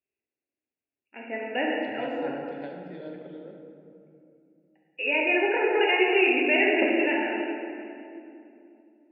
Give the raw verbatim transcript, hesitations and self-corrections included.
عشان بس بس اوصل. تفهمتي بعد كل ده؟ يعني انا ممكن اتفرج عليه تاني، فاهم؟ بس لا.